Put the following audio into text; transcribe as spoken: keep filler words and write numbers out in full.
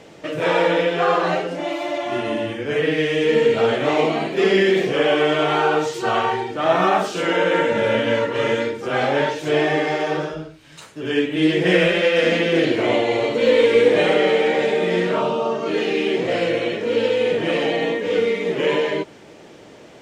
Die Rehlein und die Hirschlein, das schöne bittere Schwer. Die Heyo, die Heyo, die Heyo, die Heyo, die Heyo.